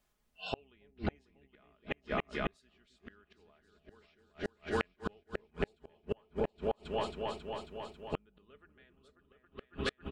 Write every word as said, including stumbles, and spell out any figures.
holy and pleasing to God. God, God. This is your spiritual act of worship. Romans twelve, one, one, one, one, one, one, one. When the delivered man was delivered,